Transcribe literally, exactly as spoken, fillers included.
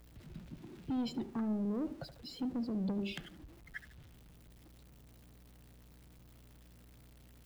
Песня Алла Ловка «Спасибо за дочь».